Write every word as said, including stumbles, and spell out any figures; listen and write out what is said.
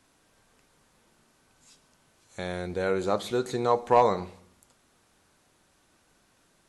And there is absolutely no problem